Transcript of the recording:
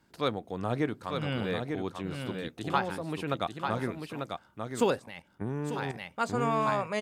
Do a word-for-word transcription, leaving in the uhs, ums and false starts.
例えばこう投げる感覚でコーチングするときって、ひなもさんも一緒になんか投げるんですか？そうですね。そうですね。まあその